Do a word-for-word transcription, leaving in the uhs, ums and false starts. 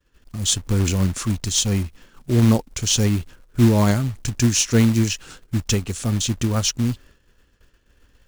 I suppose I'm free to say, or not to say, who I am to two strangers who take a fancy to ask me.